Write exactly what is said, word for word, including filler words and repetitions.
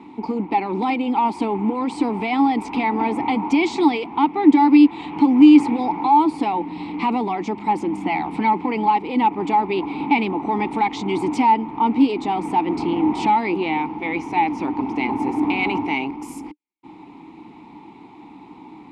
Include better lighting, also more surveillance cameras. Additionally, Upper Darby police will also have a larger presence there. For now, reporting live in Upper Darby, Annie McCormick for Action News at ten on P H L seventeen. Shari. Yeah, very sad circumstances. Annie, thanks.